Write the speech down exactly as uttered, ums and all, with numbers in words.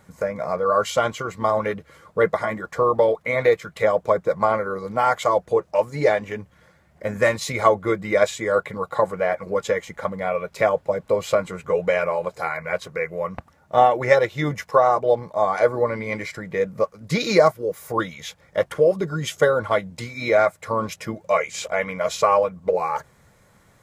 thing. Uh, there are sensors mounted right behind your turbo and at your tailpipe that monitor the NOx output of the engine, and then see how good the S C R can recover that and what's actually coming out of the tailpipe. Those sensors go bad all the time. That's a big one. Uh, we had a huge problem. Uh, everyone in the industry did. The D E F will freeze. At twelve degrees Fahrenheit, D E F turns to ice. I mean, a solid block.